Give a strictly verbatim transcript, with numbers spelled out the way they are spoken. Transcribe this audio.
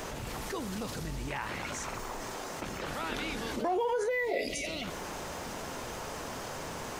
Go look him in the eyes. Bro, what was that?